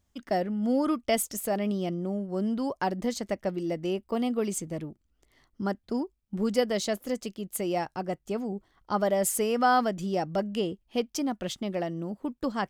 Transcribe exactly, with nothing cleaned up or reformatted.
ತೆಂಡೂಲ್ಕರ್ ಮೂರು ಟೆಸ್ಟ್ ಸರಣಿಯನ್ನು ಒಂದೂ ಅರ್ಧಶತಕವಿಲ್ಲದೆ ಕೊನೆಗೊಳಿಸಿದರು ಮತ್ತು ಭುಜದ ಶಸ್ತ್ರಚಿಕಿತ್ಸೆಯ ಅಗತ್ಯವು ಅವರ ಸೇವಾವಧಿಯ ಬಗ್ಗೆ ಹೆಚ್ಚಿನ ಪ್ರಶ್ನೆಗಳನ್ನು ಹುಟ್ಟುಹಾಕಿತು.